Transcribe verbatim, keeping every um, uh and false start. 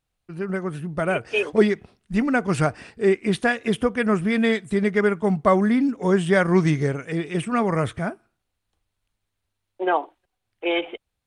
Es una cosa sin parar. Sí. Oye, dime una cosa, eh, esta, ¿esto que nos viene tiene que ver con Paulín o es ya Rüdiger? Eh, ¿Es una borrasca? No, es